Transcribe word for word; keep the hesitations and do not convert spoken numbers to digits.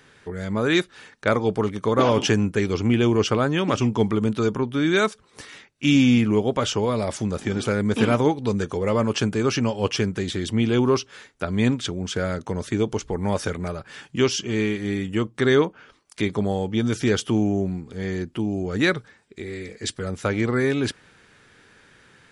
Comunidad de Madrid, cargo por el que cobraba ochenta y dos mil euros al año, más un complemento de productividad, y luego pasó a la Fundación esta del Mecenazgo, donde cobraban ochenta y dos, sino ochenta y seis mil euros, también, según se ha conocido, pues por no hacer nada. Yo, eh, yo creo que, como bien decías tú, eh, tú ayer, eh, Esperanza Aguirre... Les...